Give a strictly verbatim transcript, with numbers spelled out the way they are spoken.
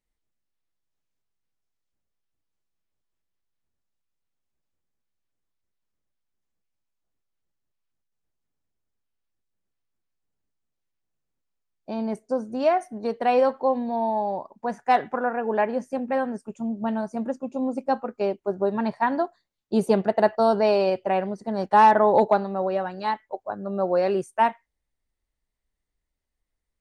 En estos días yo he traído como, pues por lo regular yo siempre donde escucho, bueno, siempre escucho música porque pues voy manejando y siempre trato de traer música en el carro o cuando me voy a bañar o cuando me voy a alistar.